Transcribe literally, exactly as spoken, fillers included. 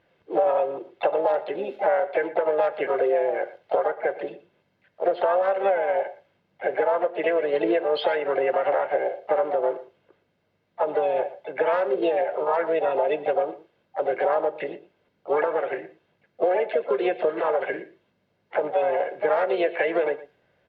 தமிழ்நாட்டில் தென் தமிழ்நாட்டினுடைய தொடக்கத்தில் ஒரு சாதாரண கிராமத்திலே ஒரு எளிய விவசாயியினுடைய மகனாக பிறந்தவன். அந்த கிராமிய வாழ்வை நான் அறிந்தவன். அந்த கிராமத்தில் உழவர்கள், உழைக்கக்கூடிய தொழிலாளர்கள், அந்த கிராமிய கைவினை